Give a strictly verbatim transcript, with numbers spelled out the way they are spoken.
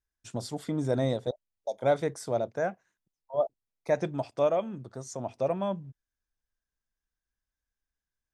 مش مصروف فيه ميزانية فاهم، لا جرافيكس ولا بتاع. هو كاتب محترم بقصة محترمة.